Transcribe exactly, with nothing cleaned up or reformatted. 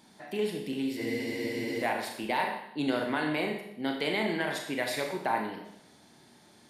S'utilitzen per respirar i normalment no tenen una respiració cutània.